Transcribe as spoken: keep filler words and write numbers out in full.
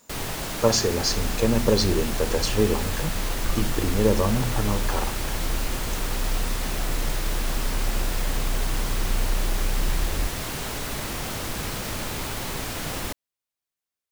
Va ser la cinquena presidenta de Sri Lanka i primera dona en el càrrec.